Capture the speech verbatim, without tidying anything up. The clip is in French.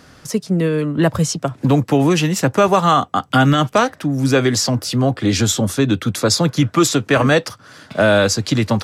c'est qu'ils ne l'apprécient pas. Donc pour vous, Eugénie, ça peut avoir un, un impact, ou vous avez le sentiment que les jeux sont faits de toute façon et qu'il peut se permettre euh, ce qu'il est en train